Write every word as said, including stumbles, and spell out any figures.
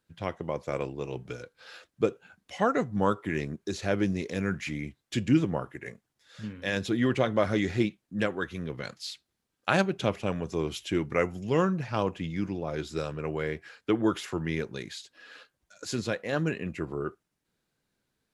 talk about that a little bit. But part of marketing is having the energy to do the marketing. Hmm. And so you were talking about how you hate networking events. I have a tough time with those too, but I've learned how to utilize them in a way that works for me, at least. Since I am an introvert,